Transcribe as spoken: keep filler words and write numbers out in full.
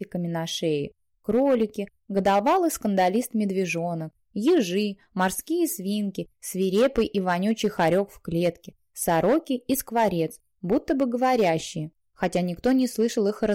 хвостиками на шее, кролики, годовалый скандалист-медвежонок, ежи, морские свинки, свирепый и вонючий хорек в клетке, сороки и скворец, будто бы говорящие, хотя никто не слышал их